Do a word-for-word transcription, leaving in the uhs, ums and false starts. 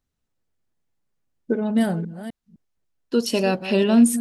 그러면 또 제가 밸런스